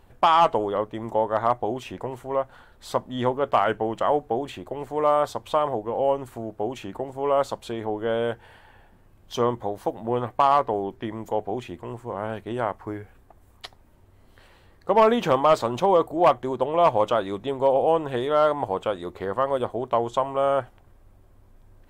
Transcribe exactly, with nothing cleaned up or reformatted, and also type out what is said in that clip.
巴道有掂過㗎嚇，保持功夫啦。十二號嘅大步走保持功夫啦，十三號嘅安富保持功夫啦，十四號嘅象浦福滿巴道掂過保持功夫，唉，幾廿倍。咁啊呢場馬神操嘅古惑調動啦，何澤堯掂過安喜啦，咁何澤堯騎翻嗰隻好鬥心啦。